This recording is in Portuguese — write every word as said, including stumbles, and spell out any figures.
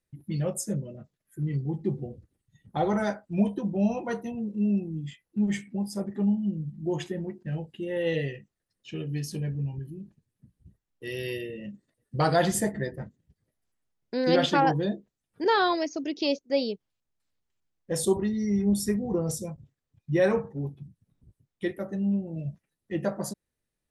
Final de semana. Filme muito bom. Agora, muito bom, vai ter um- uns, uns pontos, sabe, que eu não gostei muito, não, que é. Deixa eu ver se eu lembro o nome, viu? É, Bagagem Secreta. Hum, Tu já ele chegou fala. a ver? Não, é sobre o que esse daí? É sobre um segurança de aeroporto, que ele tá tendo um, ele tá passando